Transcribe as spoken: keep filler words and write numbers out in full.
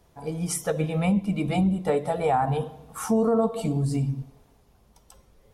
e gli stabilimenti di vendita italiani furono chiusi.